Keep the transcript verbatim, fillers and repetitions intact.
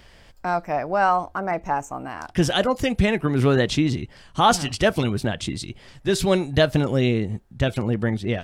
Okay, well, I might pass on that. Because I don't think Panic Room is really that cheesy. Hostage yeah. definitely was not cheesy. This one definitely, definitely brings, yeah.